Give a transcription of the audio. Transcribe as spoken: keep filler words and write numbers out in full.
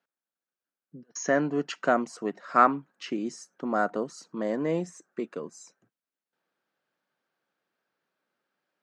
The sandwich comes with ham, cheese, tomatoes, mayonnaise, pickles.